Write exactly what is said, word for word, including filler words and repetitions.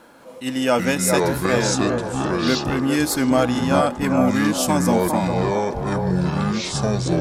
Il y avait sept frères. Le premier se maria et mourut sans enfant.